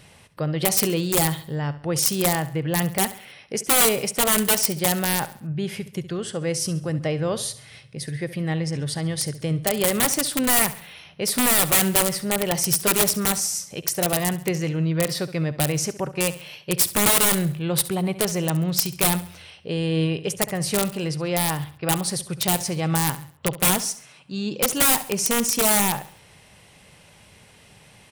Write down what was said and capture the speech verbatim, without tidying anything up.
cuando ya se leía la poesía de Blanca. Este, esta banda se llama B cincuenta y dos o B cincuenta y dos, que surgió a finales de los años setenta, y además es una, es una banda, es una de las historias más extravagantes del universo, que me parece, porque exploran los planetas de la música. Eh, esta canción que les voy a, que vamos a escuchar se llama Topaz, y es la esencia